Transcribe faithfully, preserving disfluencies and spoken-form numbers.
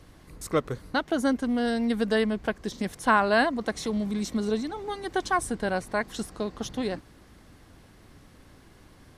sklepy? Na prezenty my nie wydajemy praktycznie wcale, bo tak się umówiliśmy z rodziną, no nie te czasy teraz, tak? Wszystko kosztuje.